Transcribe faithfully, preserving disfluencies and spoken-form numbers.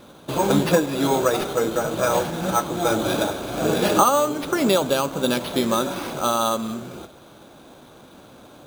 In terms of your race program, how, how confirmed is that? Um, it's pretty nailed down for the next few months. Um,